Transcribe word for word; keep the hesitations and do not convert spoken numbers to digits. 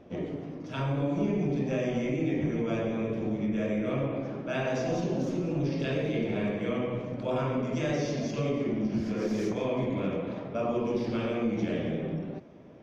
همراهی متدینین پیروبریان توحیدی در ایران بر اساس اصول مشترک این ادیان با همدیگه از چیزهایی که وجود داره دفاع میکنن و با دشمنان میجنگن.